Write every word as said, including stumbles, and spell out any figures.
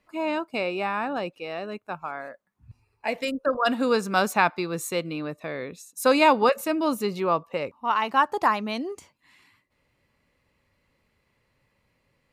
Okay, okay. Yeah, I like it. I like the heart. I think the one who was most happy was Sydney with hers. So yeah, what symbols did you all pick? Well, I got the diamond.